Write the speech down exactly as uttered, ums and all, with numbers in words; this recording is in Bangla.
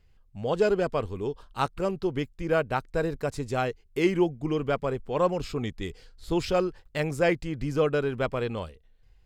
মজার ব্যাপার হল, আক্রান্ত ব্যক্তিরা ডাক্তারের কাছে যায় এই রোগগুলোর ব্যাপারে পরামর্শ নিতে, সোশ্যাল অ্যাংজাইটি ডিসঅর্ডারের ব্যাপারে নয়